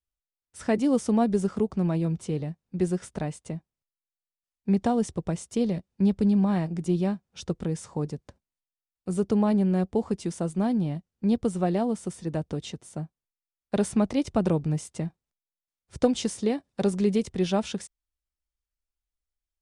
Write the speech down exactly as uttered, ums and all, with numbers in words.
Сходила с ума без их рук на моем теле, без их страсти. Металась по постели, не понимая, где я, что происходит. Затуманенное похотью сознание не позволяло сосредоточиться. Рассмотреть подробности. В том числе разглядеть прижавшихся